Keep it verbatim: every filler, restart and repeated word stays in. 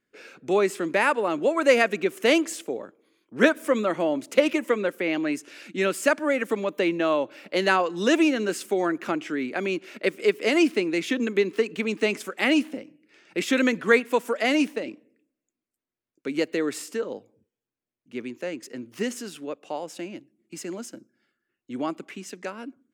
Boys from Babylon, what were they have to give thanks for? Ripped from their homes, taken from their families, you know, separated from what they know, and now living in this foreign country. I mean, if, if anything, they shouldn't have been th- giving thanks for anything. They should have been grateful for anything. But yet they were still giving thanks. And this is what Paul's saying. He's saying, listen, you want the peace of God?